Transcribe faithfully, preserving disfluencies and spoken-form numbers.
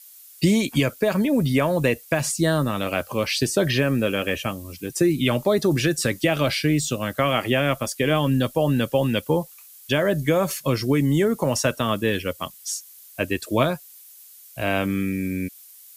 Puis, il a permis aux lions d'être patients dans leur approche. C'est ça que j'aime de leur échange. Là. Ils n'ont pas été obligés de se garrocher sur un corps arrière parce que là, on n'a pas, on n'a pas, on n'a pas. Jared Goff a joué mieux qu'on s'attendait, je pense, à Détroit. Euh,